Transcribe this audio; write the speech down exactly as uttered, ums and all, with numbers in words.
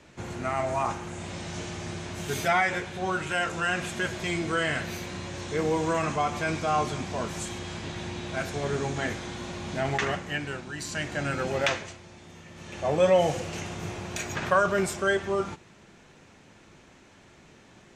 It's not a lot. The die that forged that wrench, fifteen grand. It will run about ten thousand parts. That's what it'll make. Then we're into resyncing it or whatever. A little carbon scraper.